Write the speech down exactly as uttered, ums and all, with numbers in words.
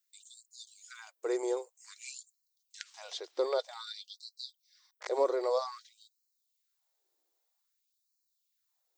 Premium en el sector nacional de bicicletas. Hemos renovado